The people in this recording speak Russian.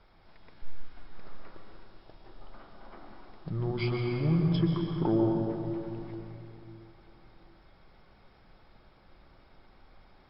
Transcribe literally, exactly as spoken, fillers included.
Нужен мультик про...